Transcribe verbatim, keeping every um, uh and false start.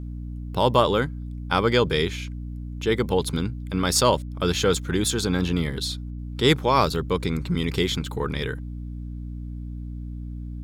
Paul Butler, Abigail Bache, Jacob Holtzman, and myself are the show's producers and engineers. Gabe Hua is our booking and communications coordinator.